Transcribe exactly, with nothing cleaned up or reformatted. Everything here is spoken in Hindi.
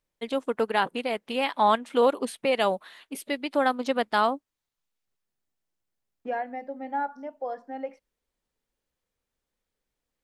जो फोटोग्राफी रहती है ऑन फ्लोर उस पे रहो। इस पे भी थोड़ा मुझे बताओ। यार मैं तुम्हें ना अपने पर्सनल